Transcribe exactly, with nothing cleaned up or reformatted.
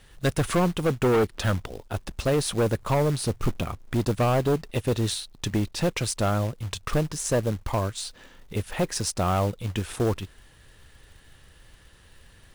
Let the front of a Doric temple, at the place where the columns are put up, be divided, if it is to be tetrastyle, into twenty-seven parts, if hexastyle, into forty.